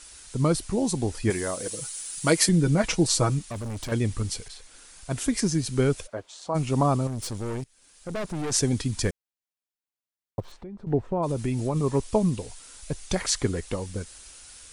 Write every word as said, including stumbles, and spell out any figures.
The most plausible theory, however, makes him the natural son of an Italian princess, and fixes his birth at San Germano in Savoy about the year seventeen ten. Ostensible father being one Rotondo, a tax collector of that